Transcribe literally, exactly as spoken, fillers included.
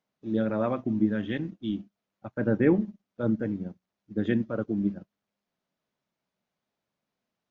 Li agradava convidar gent i, a fe de Déu, que en tenia, de gent per a convidar.